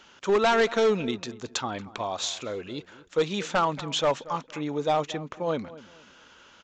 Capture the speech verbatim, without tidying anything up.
To Alaric only did the time pass slowly, for he found himself utterly without employment.